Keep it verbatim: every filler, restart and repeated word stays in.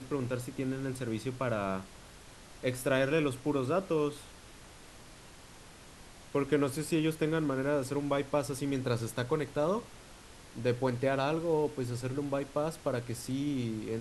preguntar si tienen el servicio para extraerle los puros datos. Porque no sé si ellos tengan manera de hacer un bypass así mientras está conectado, de puentear algo, pues hacerle un bypass para que sí